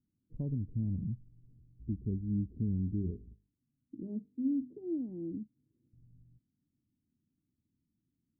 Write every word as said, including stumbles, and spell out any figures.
call them canning because you can do it. Yes, you can.